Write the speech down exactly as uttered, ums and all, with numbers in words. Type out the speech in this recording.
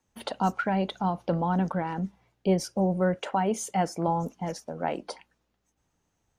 left upright of the monogram is over twice as long as the right.